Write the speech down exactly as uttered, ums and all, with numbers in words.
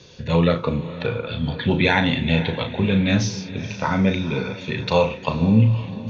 الدولة كانت مطلوب يعني إن هي تبقى كل الناس بتتعامل في إطار قانوني